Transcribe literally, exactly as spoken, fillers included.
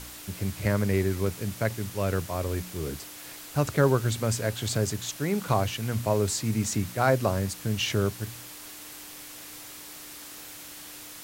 and contaminated with infected blood or bodily fluids. Healthcare workers must exercise extreme caution and follow C D C guidelines to ensure